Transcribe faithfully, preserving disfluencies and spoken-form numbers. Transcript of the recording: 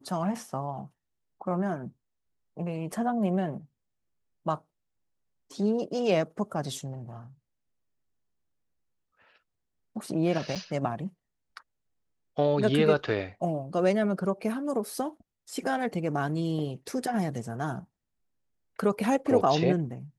요청을 했어. 그러면 이 차장님은 막 디, 이, 에프까지 주는 거야. 혹시 이해가 돼? 내 말이? 어, 그러니까 그게, 이해가 돼. 어, 그러니까 왜냐면 그렇게 함으로써 시간을 되게 많이 투자해야 되잖아. 그렇게 할 필요가 그렇지? 없는데.